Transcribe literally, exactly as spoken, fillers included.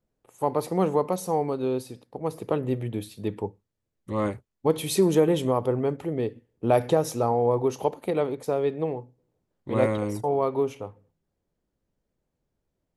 Enfin, parce que moi, je vois pas ça en mode. euh, c'est- Pour moi, c'était pas le début de Style Dépôt. Ouais. Moi, tu sais où j'allais, je me rappelle même plus, mais la casse là en haut à gauche, je crois pas qu'elle avait, que ça avait de nom, hein. Mais Ouais, la casse ouais. en haut à gauche là.